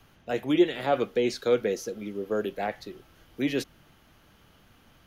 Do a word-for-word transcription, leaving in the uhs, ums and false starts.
Like, we didn't have a base code base that we reverted back to. We just